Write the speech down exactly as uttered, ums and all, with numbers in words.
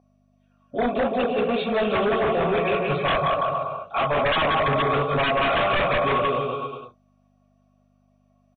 ممكن تشمل نموذج تمويل الاقتصاد عبر برامج الاقتصاد